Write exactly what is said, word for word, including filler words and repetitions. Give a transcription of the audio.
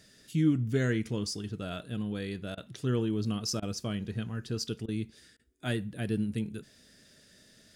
hewed very closely to that in a way that clearly was not satisfying to him artistically. I I didn't think that